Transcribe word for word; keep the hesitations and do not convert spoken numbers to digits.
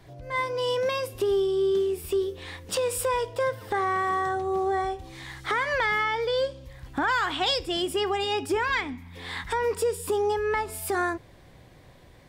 My name is Daisy, just like the flower. Hi, Molly. Oh, hey, Daisy, what are you doing? I'm just singing my song.